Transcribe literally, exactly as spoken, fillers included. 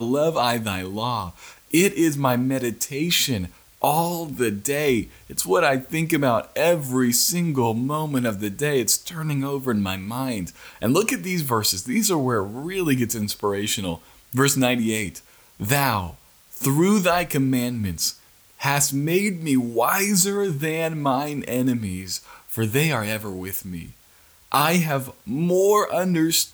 love I thy law. It is my meditation all the day. It's what I think about every single moment of the day. It's turning over in my mind. And look at these verses. These are where it really gets inspirational. Verse ninety-eight, thou, through thy commandments, hast made me wiser than mine enemies, for they are ever with me. I have more understanding